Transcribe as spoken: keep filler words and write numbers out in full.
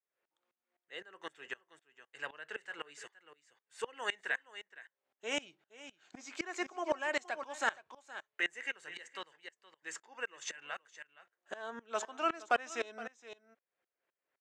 Él no lo construyó. El laboratorio Star lo hizo. Solo entra. ¡Ey! ¡Ey! Ni siquiera sé cómo volar esta cosa. Pensé que lo sabías todo. Descúbrelo, Sherlock. Um, los controles parecen...